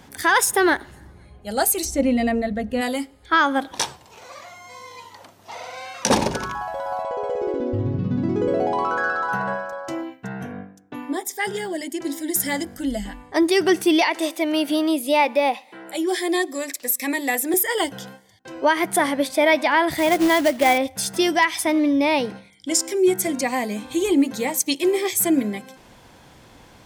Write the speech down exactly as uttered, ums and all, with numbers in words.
خلاص تمام. يلا سير اشتري لنا من البقالة. حاضر. ما تفعل يا ولدي بالفلوس هذه كلها. أنتي قلتي لي أتهتمي فيني زيادة. أيوة أنا قلت، بس كمان لازم أسألك. واحد صاحب اشترى جعالة خيرت من البقالة تشتي وقع أحسن مني. ليش كمية الجعالة هي المقياس في إنها أحسن منك؟